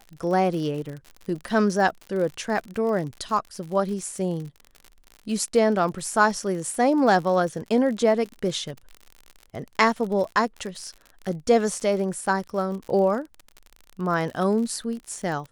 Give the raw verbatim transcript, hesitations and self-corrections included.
gladiator who comes up through a trapdoor and talks of what he's seen. You stand on precisely the same level as an energetic bishop, an affable actress, a devastating cyclone, or mine own sweet self.